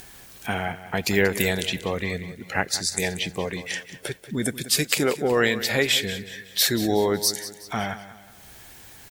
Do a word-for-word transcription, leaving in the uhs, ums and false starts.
uh, idea of the energy body and the practice of the energy body, with a particular orientation towards uh,